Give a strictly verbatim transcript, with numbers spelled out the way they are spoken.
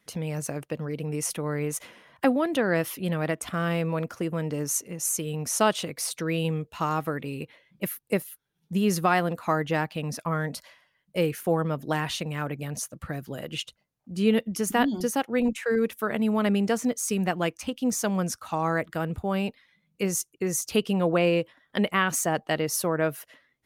to me as I've been reading these stories. I wonder if, you know, at a time when Cleveland is is seeing such extreme poverty, if if these violent carjackings aren't a form of lashing out against the privileged. Do you know, does that Mm. does that ring true for anyone? I mean, doesn't it seem that like taking someone's car at gunpoint is is taking away an asset that is sort of